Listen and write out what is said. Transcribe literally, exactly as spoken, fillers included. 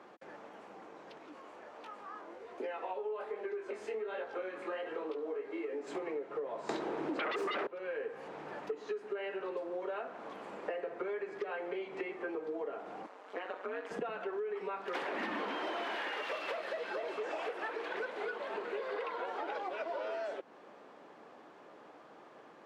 Now, all I can do is simulate a bird's landed on the water here and swimming across. A bird. It's just landed on the water, and the bird is going knee deep in the water. Now, the bird's starting to really muck around.